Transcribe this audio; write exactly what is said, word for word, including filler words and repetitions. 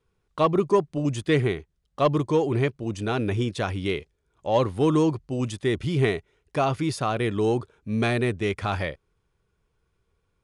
قبر کو پوجتے ہیں، قبر کو انہیں پوجنا نہیں چاہیے، اور وہ لوگ پوجتے بھی ہیں، کافی سارے لوگ میں نے دیکھا ہے۔